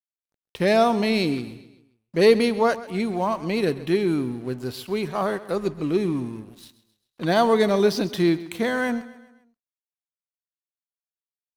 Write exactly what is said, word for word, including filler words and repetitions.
Tell me, baby, what you want me to do with the sweetheart of the blues. And now we're going to listen to Karen